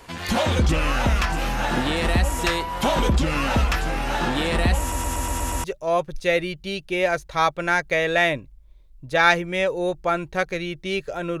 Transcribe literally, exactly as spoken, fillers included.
Hold it down. Yeah, that's it. Hold it down. Yeah, that's of charity के स्थापना कयलनि, जाहिमे ओ पंथक रीतिक अनुरूप